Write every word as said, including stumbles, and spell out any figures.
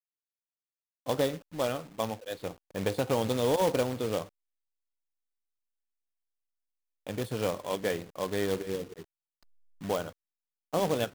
Ok, bueno, vamos con eso. ¿Empezás preguntando vos o pregunto yo? Empiezo yo, ok, ok, ok, ok. Bueno, vamos con la,